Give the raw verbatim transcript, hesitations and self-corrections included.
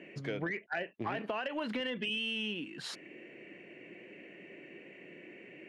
It's good. Re- I, mm-hmm. I thought it was gonna be